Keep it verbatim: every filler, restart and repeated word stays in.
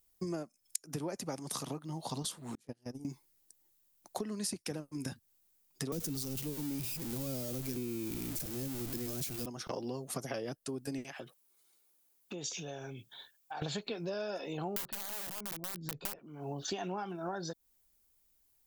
أمّا دلوقتي بعد ما اتخرّجنا أهو خلاص وشغّالين، كُلّه نسي الكلام ده، دلوقتي اللي ظاهر لهم إيه، إن هو راجل تمام والدنيا معاه شغّالة ما شاء الله وفاتح عيادته والدنيا حلوة. تسلم. على فكرة ده هو كده نوع من أنواع الذكاء، ما هو في أنواع من أنواع الذ